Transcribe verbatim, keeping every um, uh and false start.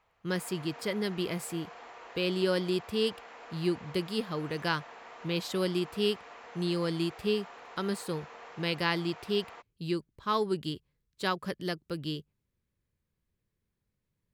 ꯃꯁꯤꯒꯤ ꯆꯠꯅꯕꯤ ꯑꯁꯤ ꯄꯦꯂꯤꯑꯣꯂꯤꯊꯤꯛ ꯌꯨꯒꯗꯒꯤ ꯍꯧꯔꯒ ꯃꯦꯁꯣꯂꯤꯊꯤꯛ, ꯅꯤꯑꯣꯂꯤꯊꯤꯛ ꯑꯃꯁꯨꯡ ꯃꯦꯒꯥꯂꯤꯊꯤꯛ ꯌꯨꯒ ꯐꯥꯎꯕꯒꯤ ꯆꯥꯎꯈꯠꯂꯛꯄꯒꯤ